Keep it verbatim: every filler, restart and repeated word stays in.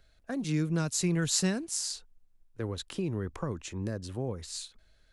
And you've not seen her since? There was keen reproach in Ned's voice.